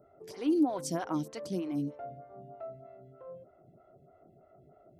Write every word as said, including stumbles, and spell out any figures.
Clean water after cleaning.